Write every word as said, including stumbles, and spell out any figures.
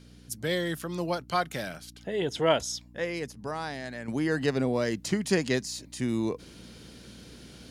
It's Barry from the What Podcast. Hey, it's Russ. Hey, it's Brian, and we are giving away two tickets to